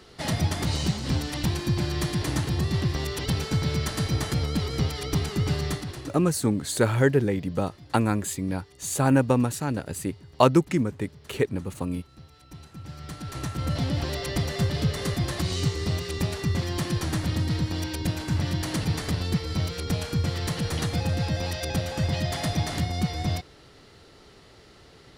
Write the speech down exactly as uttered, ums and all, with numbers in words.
ꯑꯃꯁꯨꯡ ꯁꯍꯔꯗ ꯂꯩꯔꯤꯕ ꯑꯉꯥꯡꯁꯤꯡꯅ ꯁꯥꯟꯅꯕ ꯃꯁꯥꯟꯅ ꯑꯁꯤ ꯑꯗꯨꯛꯀꯤ ꯃꯇꯤꯛ ꯈꯦꯠꯅꯕ ꯐꯪꯏ꯫